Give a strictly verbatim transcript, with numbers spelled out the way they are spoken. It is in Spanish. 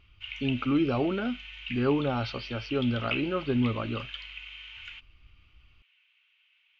incluida una de una asociación de rabinos de Nueva York.